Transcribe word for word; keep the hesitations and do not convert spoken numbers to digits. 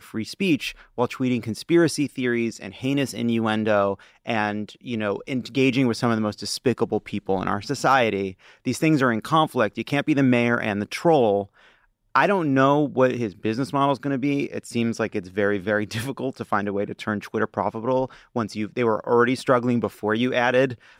free speech while tweeting conspiracy theories and heinous innuendo and, you know, engaging with some of the most despicable people in our society. These things are in conflict. You can't be the mayor and the troll. I don't know what his business model is going to be. It seems like it's very, very difficult to find a way to turn Twitter profitable once you they were already struggling before you added